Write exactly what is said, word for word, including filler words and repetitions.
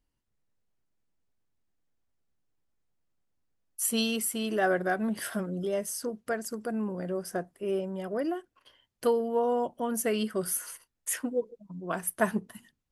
Sí, sí, la verdad mi familia es súper, súper numerosa. Eh, mi abuela tuvo once hijos, tuvo como bastante.